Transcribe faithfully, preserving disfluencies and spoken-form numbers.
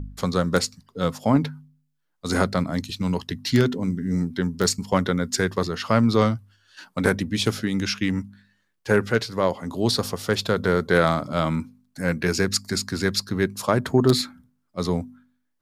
von seinem besten äh, Freund. Also er hat dann eigentlich nur noch diktiert und ihm, dem besten Freund dann erzählt, was er schreiben soll. Und er hat die Bücher für ihn geschrieben. Terry Pratchett war auch ein großer Verfechter der, der, ähm, der, der, selbst, des selbstgewählten Freitodes. Also